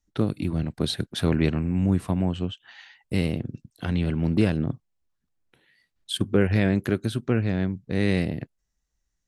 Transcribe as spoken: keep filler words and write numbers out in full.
y bueno, pues se, se volvieron muy famosos eh, a nivel mundial, ¿no? Superheaven, creo que Superheaven eh,